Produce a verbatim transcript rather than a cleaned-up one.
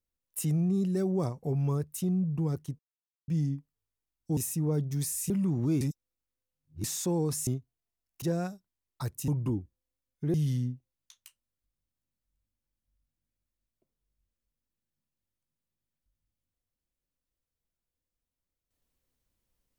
Tìnírẹ̀wá ọmọ tí ń dún akitanyan bí omi síwájú sí rélùwéè sí ṣọ́ọ̀ṣì Kíjà àti odò rélùwéè.